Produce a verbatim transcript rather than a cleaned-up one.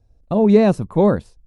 Oh, yes, of course.